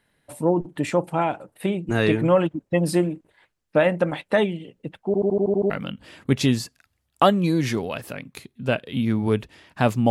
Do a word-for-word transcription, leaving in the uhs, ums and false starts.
المفروض تشوفها في أيوه. تكنولوجي بتنزل، فأنت محتاج تكون which is unusual. I think that you would have